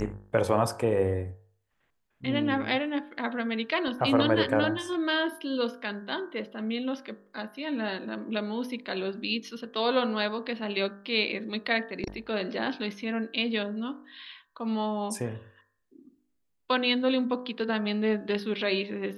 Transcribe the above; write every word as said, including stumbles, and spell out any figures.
personas que Eran, af- mm, eran af- afroamericanos y no, na- no nada afroamericanos. más los cantantes, también los que hacían la, la- la música, los beats, o sea, todo lo nuevo que salió que es muy característico del jazz, lo hicieron ellos, ¿no? Como Sí, poniéndole un poquito también de, de sus raíces.